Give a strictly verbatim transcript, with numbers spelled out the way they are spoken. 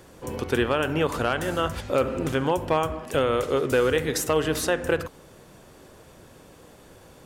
Potrjevala ni ohranjena, vemo pa, da je orehek stal že vsaj pred